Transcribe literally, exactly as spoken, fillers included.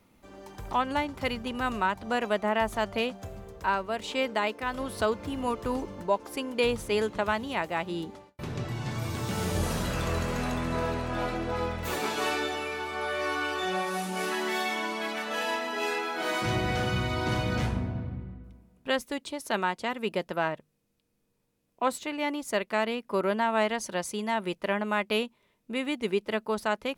Online ખરીદીમાં માતબર વધારા સાથે આ વર્ષે દાયકાનું સૌથી મોટું બોક્સિંગ ડે સેલ થવાની આગાહી. પ્રસ્તુત છે સમાચાર વિગતવાર. ઓસ્ટ્રેલિયાની સરકારે કોરોના વાયરસ રસીના વિતરણ માટે વિવિધ વિતરકો સાથે